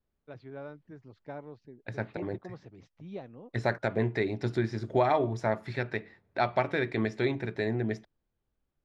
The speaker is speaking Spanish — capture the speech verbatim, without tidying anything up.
la ciudad antes, los carros, eh, la gente, cómo Exactamente. se vestía, ¿no? Exactamente. Y entonces tú dices, wow, o sea, fíjate, aparte de que me estoy entreteniendo y me